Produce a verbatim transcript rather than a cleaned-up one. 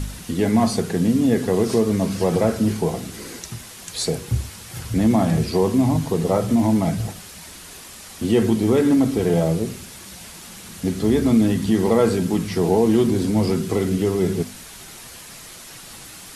Є маса каміння, яка викладена в квадратній формі. Все. Немає жодного квадратного метра. Є будівельні матеріали, відповідно на які в разі будь-чого люди зможуть пред'явити